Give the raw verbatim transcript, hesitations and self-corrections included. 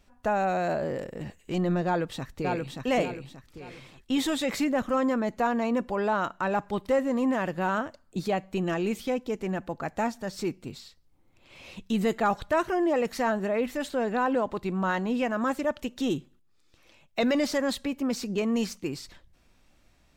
τα... είναι μεγάλο ψαχτήρι. Μεγάλο ψαχτήρι. Λέει, μεγάλο ψαχτήρι. Ίσως εξήντα χρόνια μετά να είναι πολλά, αλλά ποτέ δεν είναι αργά για την αλήθεια και την αποκατάστασή της. Η δεκαοκτάχρονη Αλεξάνδρα ήρθε στο Εγάλεο από τη Μάνη για να μάθει ραπτική. Έμενε σε ένα σπίτι με συγγενείς της.